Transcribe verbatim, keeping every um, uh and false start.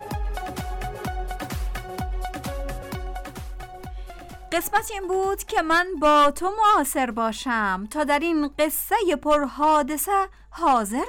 قسمت این بود که من با تو معاصر باشم تا در این قصه پر حادثه حاضر